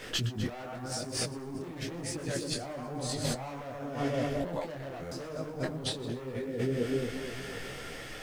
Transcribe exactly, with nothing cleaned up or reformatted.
de dados, inteligência artificial, não se fala, qualquer relação, como você vê.